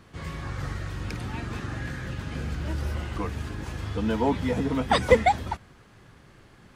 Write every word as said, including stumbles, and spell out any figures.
good, तुमने वो किया जो मैं